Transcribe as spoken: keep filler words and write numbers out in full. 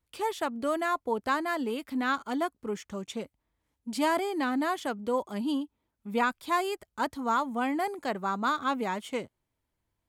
મુખ્ય શબ્દોના પોતાના લેખના અલગ પૃષ્ઠો છે, જ્યારે નાના શબ્દો અહીં વ્યાખ્યાયિત અથવા વર્ણન કરવામાં આવ્યા છે.